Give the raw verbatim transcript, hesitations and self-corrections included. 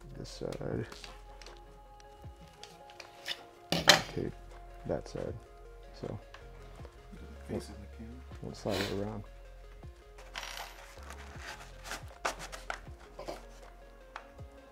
this side. Tape that side. So facing the camera. We'll slide it around.